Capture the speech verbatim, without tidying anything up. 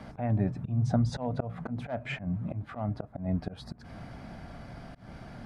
ended in some sort of contraption in front of an interested